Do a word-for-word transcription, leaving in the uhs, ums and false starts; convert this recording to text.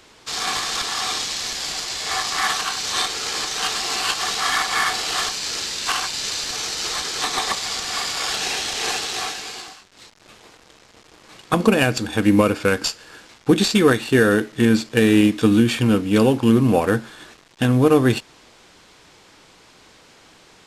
I'm going to add some heavy mud effects. What you see right here is a dilution of yellow glue and water, and what over here